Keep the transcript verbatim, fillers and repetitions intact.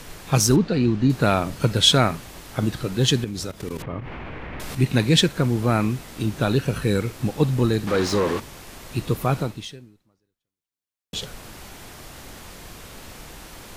הזהות היהודית החדשה, המתחדשת במזרח אירופה, מתנגשת כמובן עם תהליך אחר מאוד בולט באזור, היא תופעת האנטישמיות.